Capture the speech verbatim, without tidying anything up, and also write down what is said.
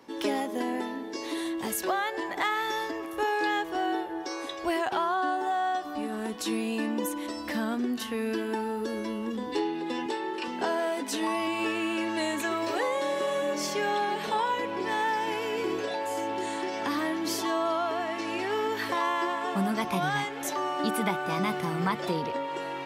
Together as one and forever, where all of your dreams come true. A dream is a wish your heart makes. I'm sure you have. 物語はいつだってあなたを待っている。